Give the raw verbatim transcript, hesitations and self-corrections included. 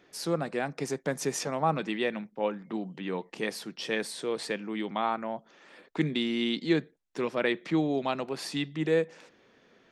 Suona che anche se pensi che sia un umano ti viene un po' il dubbio: che è successo, se è lui umano. Quindi io te lo farei più umano possibile